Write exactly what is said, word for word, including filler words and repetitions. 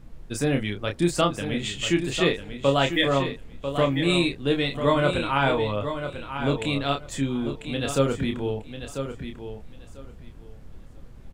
this interview. Like, do something. We should shoot the shit. But like from But like, from me know, living, from growing, me up in Iowa, living, growing up in Iowa, looking up to looking Minnesota up to people, Minnesota people,